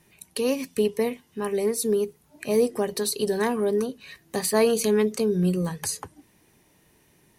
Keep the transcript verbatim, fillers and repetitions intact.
Kate Piper, Marlene Smith, Eddie Cuartos y Donald Rodney, basada inicialmente en Midlands.